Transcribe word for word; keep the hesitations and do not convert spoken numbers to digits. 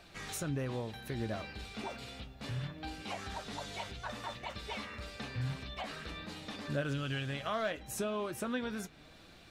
Someday we'll figure it out. That doesn't really do anything. Alright, so something with this